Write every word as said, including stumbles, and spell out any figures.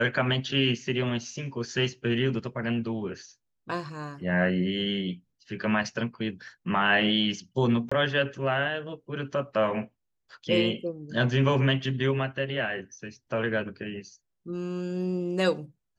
teoricamente seriam umas cinco ou seis períodos, eu tô pagando duas. Aham. E aí fica mais tranquilo. Mas, pô, no projeto lá é loucura total. Eu Porque é o entendo. desenvolvimento de biomateriais. Vocês estão ligados o que é isso? Hum, não.